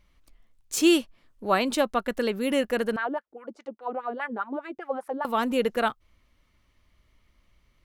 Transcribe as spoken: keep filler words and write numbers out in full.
ச்சீ, wine shop பக்கத்துல வீடு இருக்கறதுனால குடிச்சிட்டு போறவன்லாம் நம்ம வீட்டு வாசல்ல வாந்தி எடுக்கறான்.